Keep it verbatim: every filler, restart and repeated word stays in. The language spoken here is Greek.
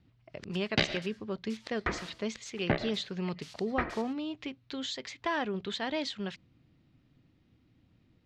Μια κατασκευή που υποτίθεται ότι σε αυτές τις ηλικίες του δημοτικού ακόμη τους εξητάρουν, τους αρέσουν.